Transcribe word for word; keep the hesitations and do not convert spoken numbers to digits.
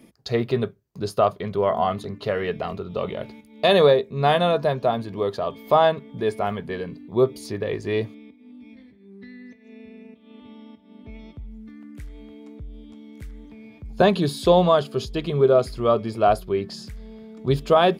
taking the, the stuff into our arms and carry it down to the dog yard. Anyway, nine out of ten times it works out fine. This time it didn't. Whoopsie daisy. Thank you so much for sticking with us throughout these last weeks. We've tried